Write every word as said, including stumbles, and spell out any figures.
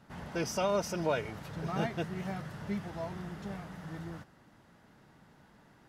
They saw us and waved. Tonight we have people all over town.